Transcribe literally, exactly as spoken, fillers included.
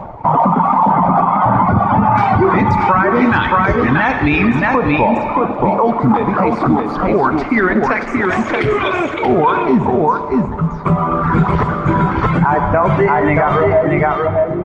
It's Friday night, Friday, and that means that football, means football, the ultimate high school sport here in Texas. Here in Texas. Or is or isn't. I felt it, and it got real, and it got real heavy.